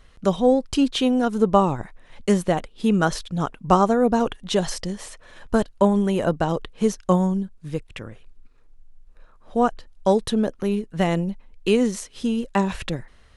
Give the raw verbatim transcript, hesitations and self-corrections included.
The whole teaching of the bar is that he must not bother about justice, but only about his own victory. What, ultimately, then, is he after?